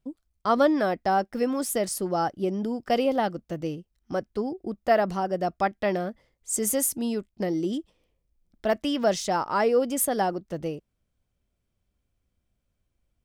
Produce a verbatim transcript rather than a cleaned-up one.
ಅವನ್ನಾಟ ಕ್ವಿಮುಸ್ಸೆರ್ಸುವಾ ಎಂದೂ ಕರೆಯಲಾಗುತ್ತದೆ ಮತ್ತು ಉತ್ತರ ಭಾಗದ ಪಟ್ಟಣ ಸಿಸಿಸ್ಮಿಯುಟ್ನಲ್ಲಿ ಪ್ರತಿ ವರ್ಷ ಆಯೋಜಿಸಲಾಗುತ್ತದೆ